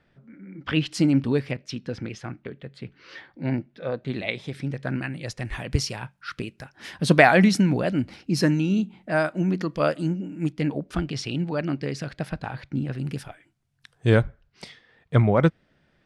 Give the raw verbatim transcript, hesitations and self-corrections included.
bricht sie in ihm durch, er zieht das Messer und tötet sie. Und äh, die Leiche findet dann man erst ein halbes Jahr später. Also bei all diesen Morden ist er nie äh, unmittelbar in, mit den Opfern gesehen worden und da ist auch der Verdacht nie auf ihn gefallen. Ja, ermordet